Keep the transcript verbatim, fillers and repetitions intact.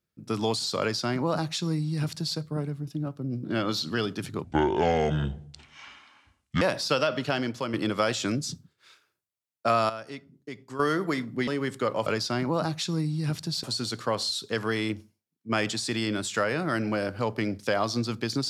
the Law Society saying, well, actually, you have to separate everything up. And you know, it was really difficult. But, um... Yeah, so that became Employment Innovations. Uh, it, it grew. We, we, we've got officers saying, well, actually, you have to... Offices across every major city in Australia, and we're helping thousands of businesses.